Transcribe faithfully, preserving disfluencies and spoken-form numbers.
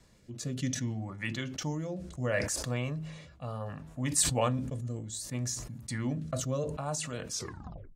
I'll take you to a video tutorial where I explain um, which one of those things do, as well as